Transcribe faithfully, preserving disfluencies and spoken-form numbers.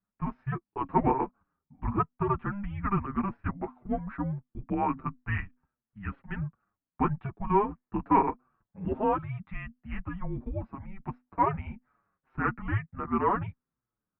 तस्य अथवा बृहत्तरचण्डीगढनगरस्य बह्वंशम् उपाधत्ते, यस्मिन् पञ्चकुल तथा मोहाली चेत्येतयोः समीपस्थानि सैटेलैट् नगराणि